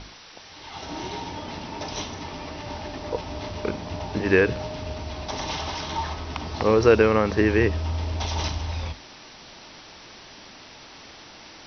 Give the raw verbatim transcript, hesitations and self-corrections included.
You did? What was I doing on T V?